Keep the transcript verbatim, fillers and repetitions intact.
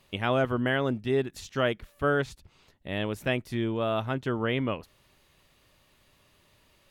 However, Maryland did strike first, and it was thanks to uh, Hunter Ramos.